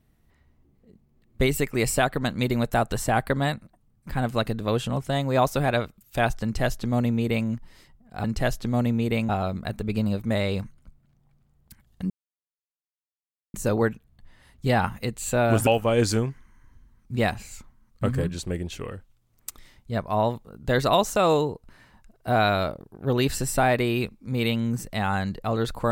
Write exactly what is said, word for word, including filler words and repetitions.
basically a sacrament meeting without the sacrament, kind of like a devotional thing. We also had a fast and testimony meeting, uh, and testimony meeting um, at the beginning of May. And so we're, yeah, it's uh, was it all via Zoom? Yes. Okay, mm-hmm. Just making sure. Yep. All there's also uh, Relief Society meetings and Elders Quorum